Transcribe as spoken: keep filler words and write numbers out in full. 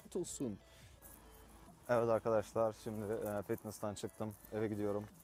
Tutulsun. Evet arkadaşlar, şimdi fitness'tan çıktım, eve gidiyorum.